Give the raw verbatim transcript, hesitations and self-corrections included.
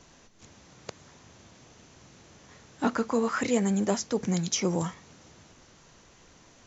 а какого хрена недоступно ничего